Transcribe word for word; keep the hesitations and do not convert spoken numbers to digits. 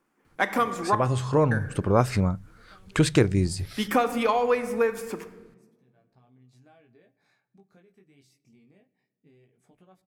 Σε βάθος χρόνου, στο πρωτάθλημα, ποιος κερδίζει?